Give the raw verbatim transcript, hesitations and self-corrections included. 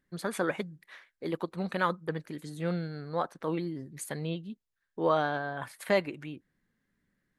المسلسل الوحيد اللي كنت ممكن اقعد قدام التلفزيون وقت طويل مستنيه يجي، وهتتفاجئ بيه.